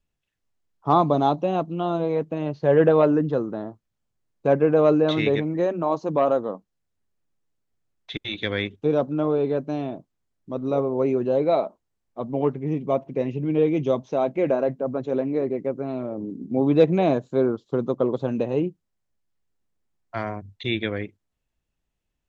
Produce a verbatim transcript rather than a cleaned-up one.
हाँ बनाते हैं अपना, क्या कहते हैं, सैटरडे वाले दिन चलते हैं। सैटरडे वाले दिन हम ठीक है। देखेंगे नौ से बारह का। ठीक है भाई। फिर अपने वो ये कहते हैं, मतलब वही हो जाएगा। अपने को किसी बात की टेंशन भी नहीं रहेगी, जॉब से आके डायरेक्ट अपना चलेंगे, क्या कहते हैं, मूवी देखने। फिर फिर तो कल को संडे है ही। हाँ ठीक है भाई।